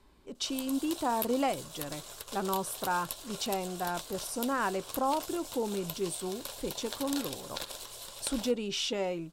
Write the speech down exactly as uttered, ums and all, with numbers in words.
ci invita a rileggere la nostra vicenda personale proprio come Gesù fece con loro. Suggerisce il